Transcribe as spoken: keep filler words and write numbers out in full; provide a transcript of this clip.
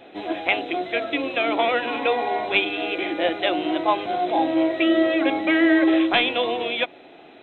and tooted their horn away down upon the swampy river. I know you're